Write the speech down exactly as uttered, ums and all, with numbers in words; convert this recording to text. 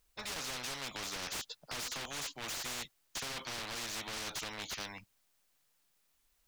از آنجا می‌گذشت. از طاووس پرسید: چرا پرهای زیبایت را می‌کنی؟